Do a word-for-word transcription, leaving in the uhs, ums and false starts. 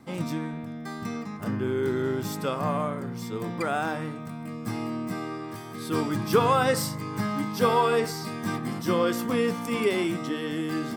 manger under a star so bright. So rejoice, rejoice, rejoice with the ages,